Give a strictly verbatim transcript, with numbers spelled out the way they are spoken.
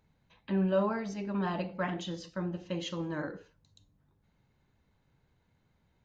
and lower zygomatic branches from the facial nerve.